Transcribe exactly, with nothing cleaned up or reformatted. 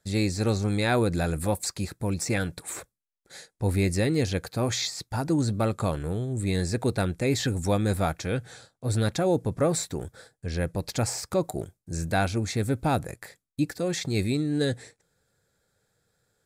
bardziej zrozumiałe dla lwowskich policjantów. Powiedzenie, że ktoś spadł z balkonu w języku tamtejszych włamywaczy oznaczało po prostu, że podczas skoku zdarzył się wypadek i ktoś niewinny